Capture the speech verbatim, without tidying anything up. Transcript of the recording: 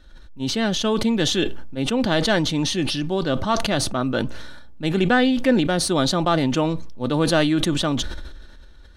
你现在收听的是美中台战情室直播的 Podcast 版本，每个礼拜一跟礼拜四晚上八点钟，我都会在 YouTube 上